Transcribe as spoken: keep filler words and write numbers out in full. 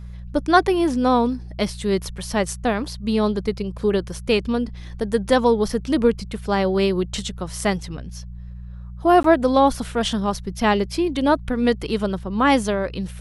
But nothing is known as to its precise terms beyond that it included a statement that the devil was at liberty to fly away with Chichikov's sentiments. However, the laws of Russian hospitality do not permit even of a miser in